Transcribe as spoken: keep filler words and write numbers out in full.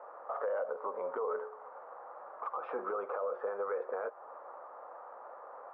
out that's looking good. I should really colour sand the rest now.